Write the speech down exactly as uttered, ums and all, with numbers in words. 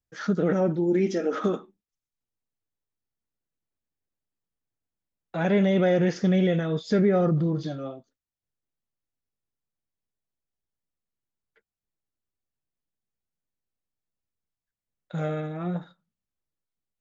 तो थोड़ा दूर ही चलो। अरे नहीं भाई, रिस्क नहीं लेना, उससे भी और दूर चलो आप। आ,